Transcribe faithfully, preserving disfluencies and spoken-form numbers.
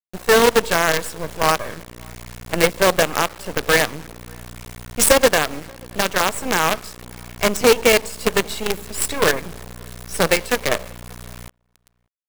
and fill the jars with water. And they filled them up to the brim. He said to them, "Now draw some out and take it to the chief steward." So they took it.